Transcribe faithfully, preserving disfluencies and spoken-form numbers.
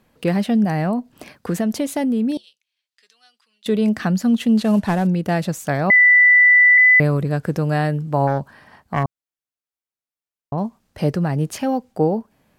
하셨나요? 구삼칠사 님이 그동안 굶주린 감성 충전 바랍니다 하셨어요. 네, 우리가 그동안 뭐 어, 어, 배도 많이 채웠고